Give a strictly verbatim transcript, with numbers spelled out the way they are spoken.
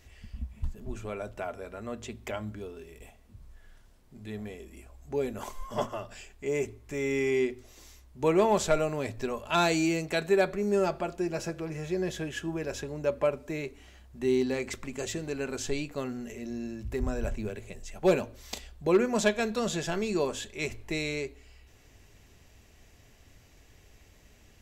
Uso a la tarde, a la noche cambio de, de medio. Bueno, este, volvamos a lo nuestro. Ah, y en Cartera Premium, aparte de las actualizaciones, hoy sube la segunda parte de la explicación del R C I con el tema de las divergencias. Bueno, volvemos acá entonces, amigos. Este...